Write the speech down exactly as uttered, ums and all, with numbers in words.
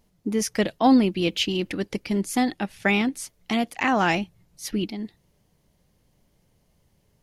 This could only be achieved with the consent of France and its ally, Sweden.